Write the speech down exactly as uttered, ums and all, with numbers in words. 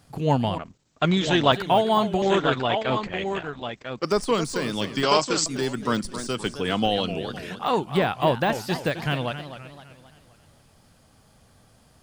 warm on them. I'm usually yeah, like all on board or like okay. Or like okay. But that's what I'm saying. Like The Office and David Brent specifically, I'm all on board. Oh yeah. Oh, that's just that kind of like.